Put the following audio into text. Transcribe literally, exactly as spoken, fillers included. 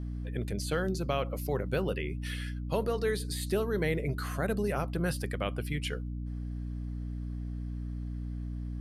and concerns about affordability, homebuilders still remain incredibly optimistic about the future.